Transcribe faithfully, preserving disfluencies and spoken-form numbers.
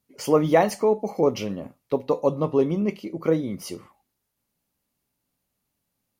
слов'янського походження, тобто одноплемінники українців